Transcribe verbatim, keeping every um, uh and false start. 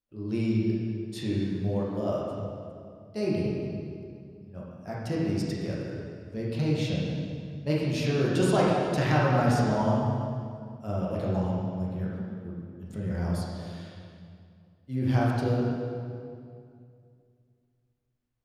lead to more love. Dating, you know, activities together, vacation, making sure, just like to have a nice lawn, uh, like a lawn, like here in front of your house, you have to